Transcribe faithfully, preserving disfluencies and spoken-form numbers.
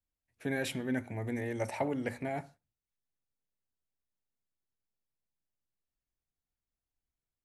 في نقاش ما بينك وما بين ايه اللي هتحول لخناقة.